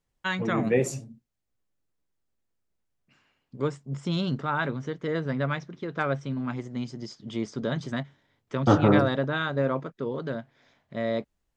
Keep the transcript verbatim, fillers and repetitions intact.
Ah, então. Convivência. Gos- Sim, claro, com certeza. Ainda mais porque eu tava, assim, numa residência de, estu- de estudantes, né? Então tinha Aham. galera da, da Europa toda.